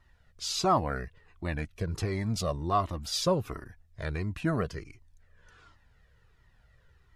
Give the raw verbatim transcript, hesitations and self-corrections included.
sour when it contains a lot of sulfur and impurity.